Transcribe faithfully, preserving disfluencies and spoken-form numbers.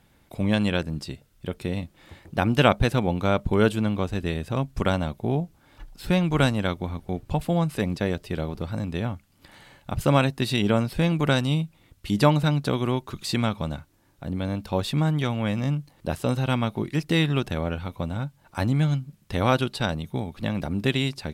공연이라든지 이렇게 남들 앞에서 뭔가 보여주는 것에 대해서 불안하고 수행불안이라고 하고 퍼포먼스 앵자이어티라고도 하는데요. 앞서 말했듯이 이런 수행불안이 비정상적으로 극심하거나 아니면 더 심한 경우에는 낯선 사람하고 일 대일로 대화를 하거나 아니면 대화조차 아니고 그냥 남들이 자,